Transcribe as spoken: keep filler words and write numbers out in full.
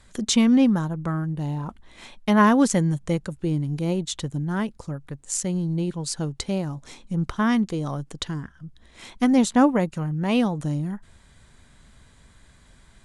The chimney might have burned out, and I was in the thick of being engaged to the night clerk at the Singing Needles Hotel in Pineville at the time, and there's no regular mail there.